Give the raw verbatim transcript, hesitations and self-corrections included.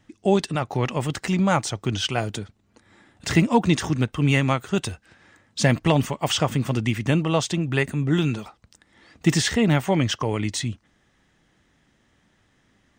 ooit een akkoord over het klimaat zou kunnen sluiten. Het ging ook niet goed met premier Mark Rutte. Zijn plan voor afschaffing van de dividendbelasting bleek een blunder. Dit is geen hervormingscoalitie.